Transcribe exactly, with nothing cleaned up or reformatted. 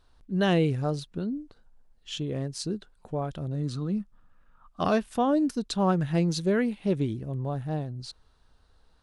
"Nay, husband," she answered, quite uneasily, "I find the time hangs very heavy on my hands."